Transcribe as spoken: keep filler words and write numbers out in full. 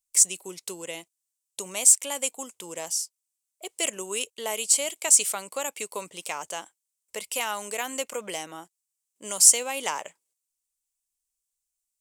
di culture, tu mezcla de culturas. E per lui la ricerca si fa ancora più complicata, perché ha un grande problema: no sé bailar.